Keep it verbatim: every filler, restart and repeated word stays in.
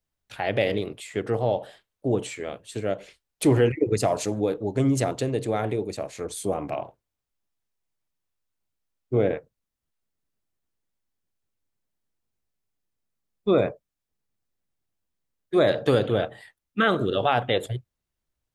台北领去之后过去，就是就是六个小时。我我跟你讲，真的就按六个小时算吧。对对对对对，曼谷的话得从